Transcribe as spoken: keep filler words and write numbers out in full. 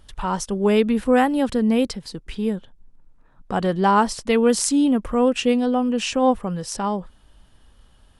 passed away before any of the natives appeared, but at last they were seen approaching along the shore from the south.